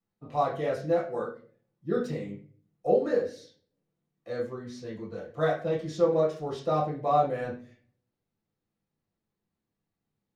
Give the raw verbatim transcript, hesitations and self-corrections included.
Podcast Network, your team, Ole Miss, every single day. Pratt, thank you so much for stopping by, man.